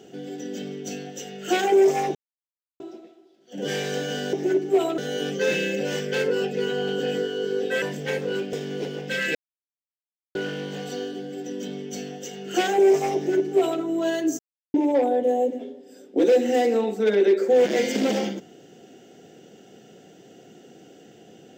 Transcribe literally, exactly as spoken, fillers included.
On Wednesday morning with a hangover, the court